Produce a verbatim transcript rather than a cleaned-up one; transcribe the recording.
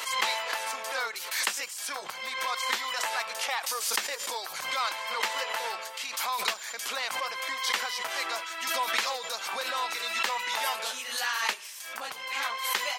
six two, me bunch for you, that's like a cat versus a pit bull. Gun, no flip bull, keep hunger and plan for the future, cause you figure you gon' be older way longer than you gon' be younger. Key to life, one pound, step